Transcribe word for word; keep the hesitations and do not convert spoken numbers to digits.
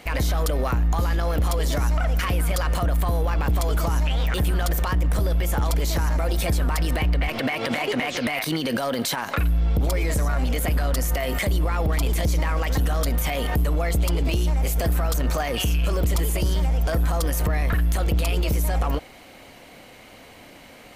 got a shoulder walk. All I know in Po is drop. High as hell, I pulled a forward walk by four o'clock. If you know the spot, then pull up, it's an open shot. Brody catching bodies back to back to back to back to back to back. He need a golden chop. Warriors around me, this ain't Golden State. Cuddy Raw running, touching down like he Golden Tate. The worst thing to be is stuck frozen place. Pull up to the scene, up, pull and spray. Told the gang if it's up, I want